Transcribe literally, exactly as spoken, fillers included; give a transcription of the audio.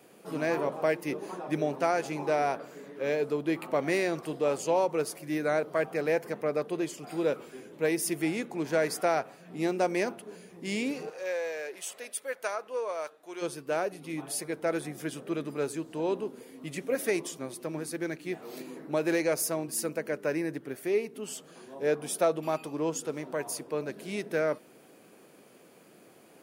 Né, a parte de montagem da, é, do, do equipamento, das obras, que na parte elétrica para dar toda a estrutura para esse veículo já está em andamento e é, isso tem despertado a curiosidade de, de secretários de infraestrutura do Brasil todo e de prefeitos. Nós estamos recebendo aqui uma delegação de Santa Catarina de prefeitos, é, do estado do Mato Grosso também participando aqui, tá?